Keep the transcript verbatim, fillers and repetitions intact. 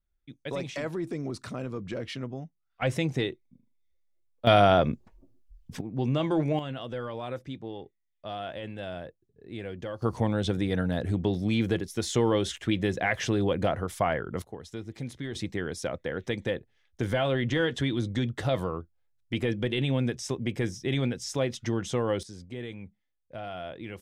I like think she, everything was kind of objectionable. I think that, um, well, number one, there are a lot of people uh, in the you know darker corners of the internet who believe that it's the Soros tweet that's actually what got her fired. Of course, the, the conspiracy theorists out there think that the Valerie Jarrett tweet was good cover because, but anyone that's because anyone that slights George Soros is getting, uh, you know,